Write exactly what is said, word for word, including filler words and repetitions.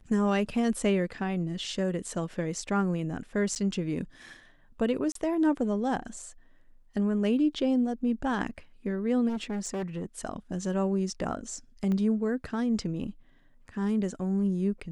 No, I can't say your kindness showed itself very strongly in that first interview, but it was there nevertheless. And when Lady Jane led me back, your real nature asserted itself, as it always does, and you were kind to me, kind as only you can